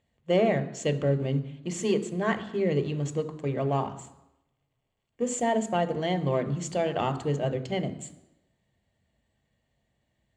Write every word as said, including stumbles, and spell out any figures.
"There," said Bergmann, "you see it's not here that you must look for your loss." This satisfied the landlord, and he started off to his other tenants.